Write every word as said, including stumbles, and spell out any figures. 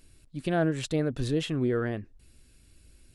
You cannot understand the position we are in.